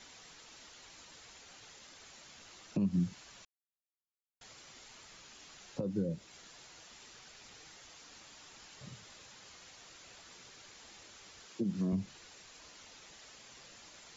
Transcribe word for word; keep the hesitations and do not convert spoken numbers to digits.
Hı hı. Tabii. Hı hı.